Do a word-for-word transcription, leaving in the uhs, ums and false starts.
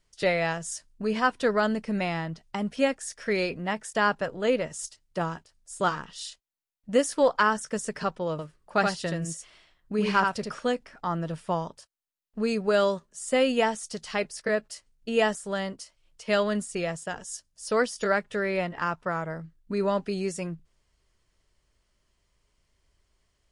J S, we have to run the command npx create next app at latest dot slash. This will ask us a couple of questions. We, we have, have to, to click on the default. We will say yes to TypeScript, ESLint, Tailwind C S S, source directory, and app router. We won't be using